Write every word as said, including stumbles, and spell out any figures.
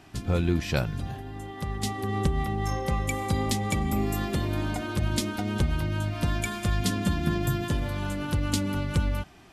pollution.